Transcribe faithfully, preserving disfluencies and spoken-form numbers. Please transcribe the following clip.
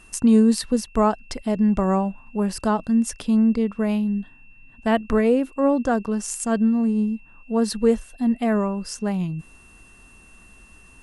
This news was brought to Edinburgh, where Scotland's king did reign, that brave Earl Douglas suddenly was with an arrow slain.